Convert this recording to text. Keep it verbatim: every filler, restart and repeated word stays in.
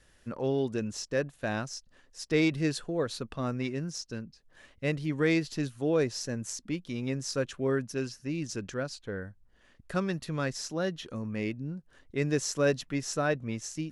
and old and steadfast, stayed his horse upon the instant, and he raised his voice, and speaking in such words as these addressed her. Come into my sledge, O maiden, in this sledge beside me seat